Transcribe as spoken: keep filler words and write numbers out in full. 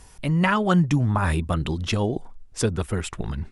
"And now undo my bundle, Joe," said the first woman.